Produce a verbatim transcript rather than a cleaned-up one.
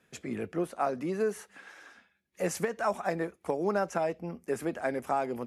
Spiele plus all dieses. Es wird auch eine Corona-Zeiten, es wird eine Frage von